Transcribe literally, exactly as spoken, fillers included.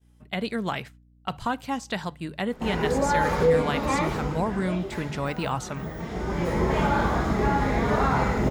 Edit Your Life, a podcast to help you edit the unnecessary from your life so you have more room to enjoy the awesome.